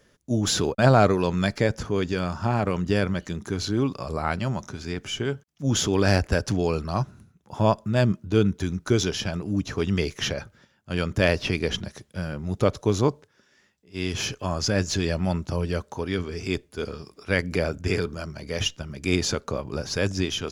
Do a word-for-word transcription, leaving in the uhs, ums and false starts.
úszó. Elárulom neked, hogy a három gyermekünk közül a lányom, a középső, úszó lehetett volna, ha nem döntünk közösen úgy, hogy mégse. Nagyon tehetségesnek mutatkozott, és az edzője mondta, hogy akkor jövő héttől reggel, délben, meg este, meg éjszaka lesz edzés,